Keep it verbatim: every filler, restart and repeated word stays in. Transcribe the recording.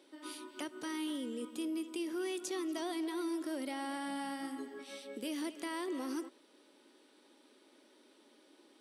तपाई नीति नीति हुए चंदन गोरा देहता महक